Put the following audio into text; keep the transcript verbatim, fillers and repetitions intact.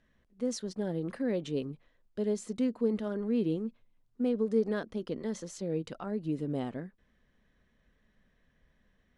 This was not encouraging, but as the Duke went on reading, Mabel did not think it necessary to argue the matter.